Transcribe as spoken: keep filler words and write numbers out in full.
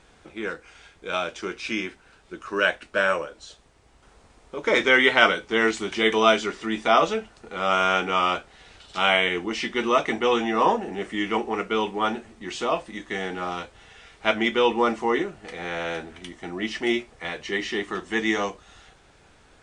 here uh, to achieve the correct balance. Okay, there you have it. There's the Jabalizer three thousand, and uh, I wish you good luck in building your own. And if you don't want to build one yourself, you can uh, have me build one for you, and you can reach me at Jay Schaefer Video